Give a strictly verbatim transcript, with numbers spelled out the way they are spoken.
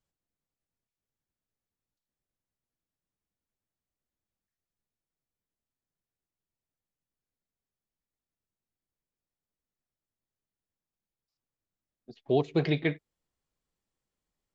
sports में cricket